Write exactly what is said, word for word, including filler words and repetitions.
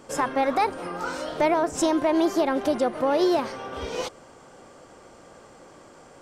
A perder, pero siempre me dijeron que yo podía.